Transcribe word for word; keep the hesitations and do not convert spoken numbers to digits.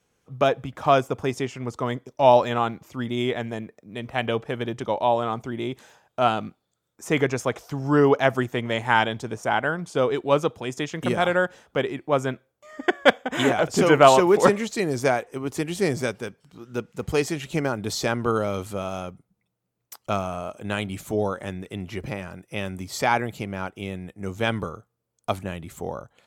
but because the PlayStation was going all in on three D and then Nintendo pivoted to go all in on three D, um, Sega just like threw everything they had into the Saturn. So it was a PlayStation competitor, yeah. but it wasn't yeah. to so, develop so what's for. interesting is that what's interesting is that the, the, the PlayStation came out in December of uh, uh, ninety-four and in Japan, and the Saturn came out in November of ninety-four.